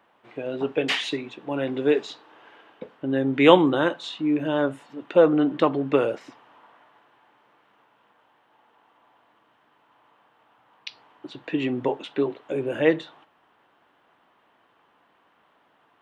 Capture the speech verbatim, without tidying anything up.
There's a bench seat at one end of it, and then beyond that you have the permanent double berth. There's a pigeon box built overhead.